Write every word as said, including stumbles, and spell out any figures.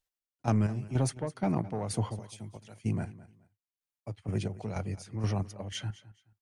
A my i rozpłakaną połasuchować się potrafimy — odpowiedział kulawiec, mrużąc oczy.